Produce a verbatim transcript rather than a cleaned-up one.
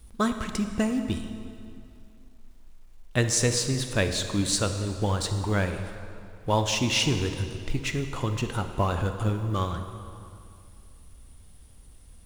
My pretty baby. And Cecily's face grew suddenly white and grave, while she shivered at the picture conjured up by her own mind.